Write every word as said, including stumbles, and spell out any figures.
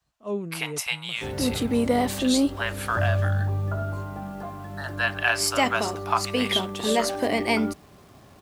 Only continue to Would you be there for just me? live forever. And then as Step the rest up, of the population speak up, and let's put an end